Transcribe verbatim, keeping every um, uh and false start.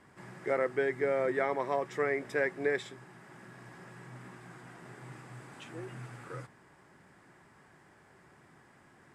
Got our big uh, Yamaha trained technician.